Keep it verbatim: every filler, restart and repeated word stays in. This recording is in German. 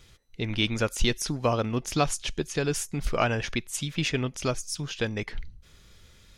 Im Gegensatz hierzu waren Nutzlastspezialisten für eine spezifische Nutzlast zuständig.